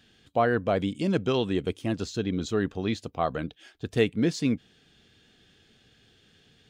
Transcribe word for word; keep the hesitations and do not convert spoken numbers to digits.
inspired by the inability of the Kansas City, Missouri Police Department to take missing